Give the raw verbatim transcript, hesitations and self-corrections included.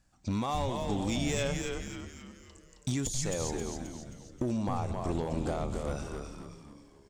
Mal doía e o céu o mar prolongava.